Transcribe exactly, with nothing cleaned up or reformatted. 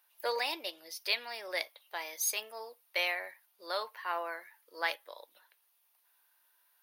The landing was dimly lit by a single, bare, low-power light bulb.